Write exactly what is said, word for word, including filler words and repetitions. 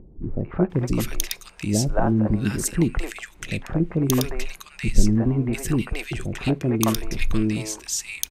Like click on these, that individual click. Like click on these, it's an individual click. If I click on these, the same.